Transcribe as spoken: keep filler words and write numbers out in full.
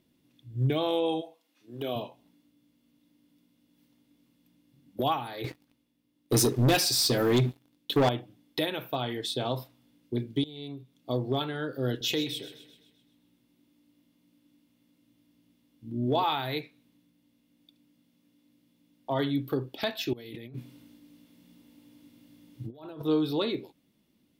No, no. Why is it necessary to identify yourself with being a runner or a chaser? Why are you perpetuating one of those labels?